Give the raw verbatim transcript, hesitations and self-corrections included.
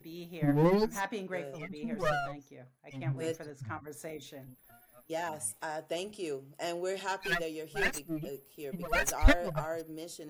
be here. I'm happy and grateful to be here, so thank you. I can't wait for this conversation. Yes, uh, thank you. And we're happy that you're here, be- here because our, our mission